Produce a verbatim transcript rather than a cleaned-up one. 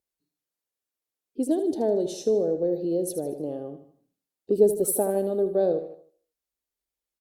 He's not entirely sure where he is right now, because the sign on the road